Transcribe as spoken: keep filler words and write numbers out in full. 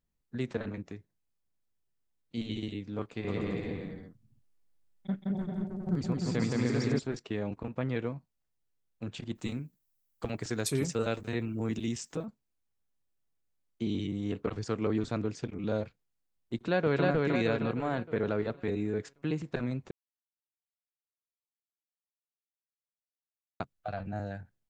literalmente. Y lo que se me hizo muy gracioso es que a un compañero, un chiquitín, como que se las Sí. quiso dar de muy listo y el profesor lo vio usando el celular. Y claro, era una Claro, era actividad claro, normal, pero él había pedido explícitamente para nada.